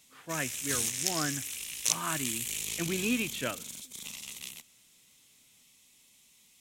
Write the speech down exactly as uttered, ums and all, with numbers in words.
Christ. We are one body, and we need each other.